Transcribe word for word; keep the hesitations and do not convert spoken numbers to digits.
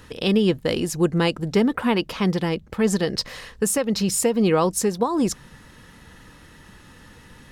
Any of these would make the Democratic candidate president. The seventy-seven-year-old says while he's